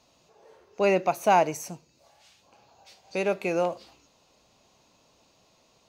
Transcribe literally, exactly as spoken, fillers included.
Puede pasar eso. Pero quedó